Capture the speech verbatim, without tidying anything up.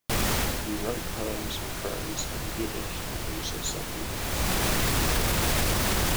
We wrote poems and prose and Yiddish and also something.